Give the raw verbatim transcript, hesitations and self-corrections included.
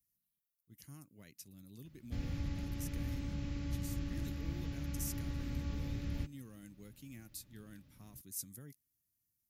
We can't wait to learn a little bit more about this game, which is really all about discovering the world on your own, working out your own path with some very